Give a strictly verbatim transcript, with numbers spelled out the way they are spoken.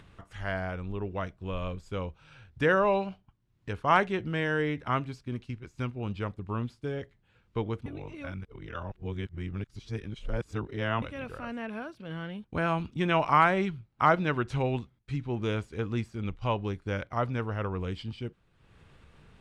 hat and little white gloves. So, Daryl, if I get married, I'm just going to keep it simple and jump the broomstick. But with me, well, and we are we'll get even in the stress. Yeah, I'm you gotta find that husband, honey. Well, you know, I I've never told people this, at least in the public, that I've never had a relationship.